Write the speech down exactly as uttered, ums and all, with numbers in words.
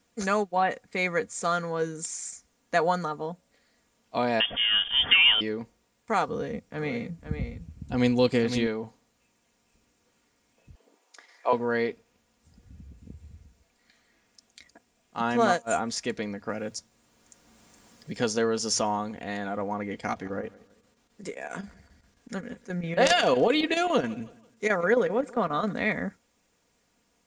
know what favorite son was that one level. Oh yeah, you. Probably. I mean, I mean. I mean, look at I mean, you. Oh great. I'm uh, I'm skipping the credits because there was a song and I don't want to get copyright. Yeah. I'm gonna have to mute it. Ew, what are you doing? Yeah, really, what's going on there?